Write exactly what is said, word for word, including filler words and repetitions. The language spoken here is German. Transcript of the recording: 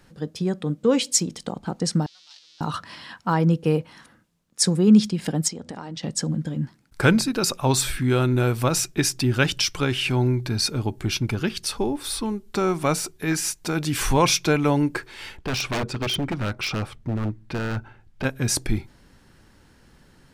interpretiert und durchzieht. Dort hat es meiner Meinung nach einige zu wenig differenzierte Einschätzungen drin. Können Sie das ausführen? Was ist die Rechtsprechung des Europäischen Gerichtshofs und was ist die Vorstellung der schweizerischen Gewerkschaften und der S P?